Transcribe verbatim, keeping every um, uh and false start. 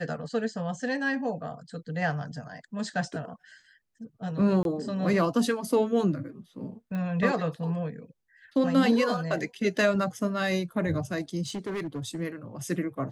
だろう。それさ、忘れない方がちょっとレアなんじゃない？もしかしたら、あの、そうん。いの、や、私もそう思うんだけどさ。うん、レだアだとけど、思うよ。そんまあ、な家の中犬はね、で携帯をなくさない彼が最近シートベルトを締めるのを忘れるから